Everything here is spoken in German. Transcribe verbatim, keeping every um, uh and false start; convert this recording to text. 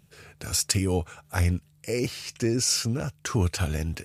dass Theo ein echtes Naturtalent